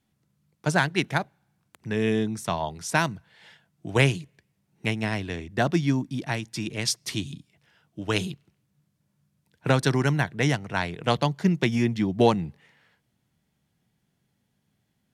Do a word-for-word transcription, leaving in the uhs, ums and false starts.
ภาษาอังกฤษครับหนึ่ง สอง สาม wait ง่ายๆเลย W E I G S T wait เราจะรู้น้ำหนักได้อย่างไรเราต้องขึ้นไปยืนอยู่บน